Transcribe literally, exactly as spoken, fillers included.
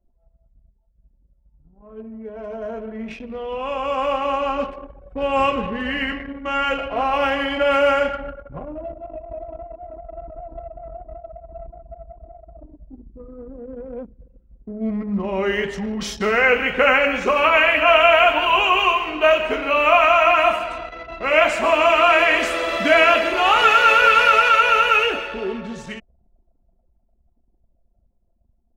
Alljährlich naht vom Himmel eine Taube, um neu zu stärken seine Wunderkraft. Es heißt, der Gral und sie